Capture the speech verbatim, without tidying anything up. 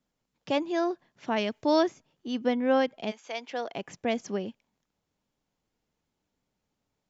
Cairnhill Fire Post Eben Road and Central Expressway.